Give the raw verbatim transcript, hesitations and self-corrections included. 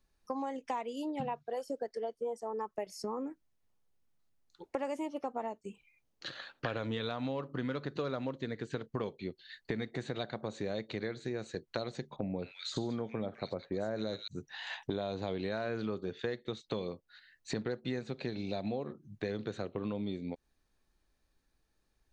como el cariño, el aprecio que tú le tienes a una persona. ¿Pero qué significa para ti? Para mí el amor, primero que todo el amor tiene que ser propio, tiene que ser la capacidad de quererse y aceptarse como es uno, con las capacidades, las, las habilidades, los defectos, todo. Siempre pienso que el amor debe empezar por uno mismo.